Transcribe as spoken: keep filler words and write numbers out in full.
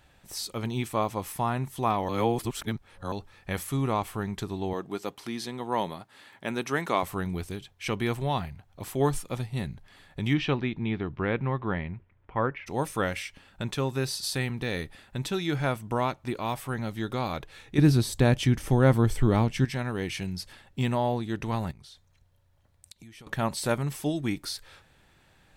of an ephah of fine flour, a food offering to the Lord with a pleasing aroma, and the drink offering with it shall be of wine, a fourth of a hin. And you shall eat neither bread nor grain, parched or fresh, until this same day, until you have brought the offering of your God. It is a statute forever throughout your generations, in all your dwellings. You shall count seven full weeks